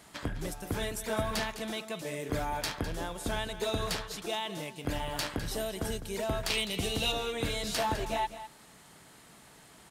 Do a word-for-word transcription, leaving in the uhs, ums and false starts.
Mister Flintstone, I can make a bedrock. When I was trying to go, she got naked now. And Shorty took it off in the DeLorean. Shorty got